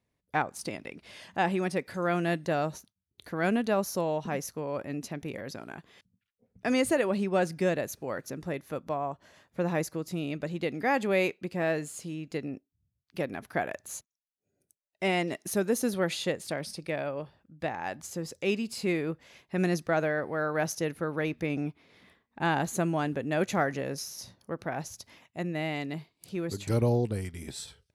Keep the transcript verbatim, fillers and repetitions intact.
outstanding. Uh, he went to Corona del Corona del Sol High School in Tempe, Arizona. I mean, I said it. Well, he was good at sports and played football for the high school team, but he didn't graduate because he didn't get enough credits. And so this is where shit starts to go bad. So eighty-two, him and his brother were arrested for raping uh, someone, but no charges were pressed. And then he was... The good old eighties.